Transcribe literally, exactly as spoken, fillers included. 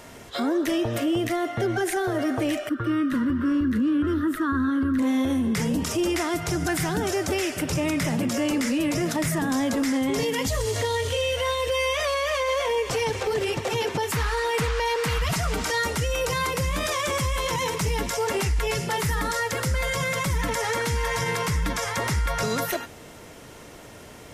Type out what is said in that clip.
हाँ गई थी रात बाजार देख के डर गई भीड़ हजार में, गई थी रात बाजार देख के डर गई भीड़ हजार में। मेरा झुमका हीरा रे जयपुर के बाजार में, मेरा झुमका हीरा रे जयपुर के बाजार में। तू सब